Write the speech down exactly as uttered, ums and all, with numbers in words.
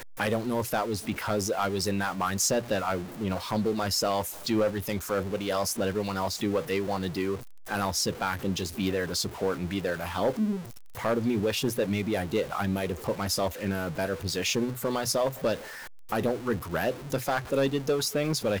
I don't know if that was because I was in that mindset that I, you know, humble myself, do everything for everybody else, let everyone else do what they want to do, and I'll sit back and just be there to support and be there to help. Mm-hmm. Part of me wishes that maybe I did. I might have put myself in a better position for myself, but I don't regret the fact that I did those things. But I